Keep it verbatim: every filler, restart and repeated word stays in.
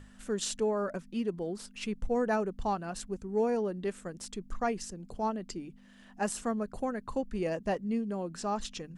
For store of eatables she poured out upon us with royal indifference to price and quantity, as from a cornucopia that knew no exhaustion.